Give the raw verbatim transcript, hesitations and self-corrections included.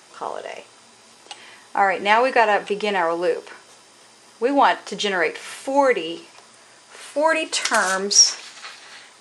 holiday. All right, now we've got to begin our loop. We want to generate forty, forty terms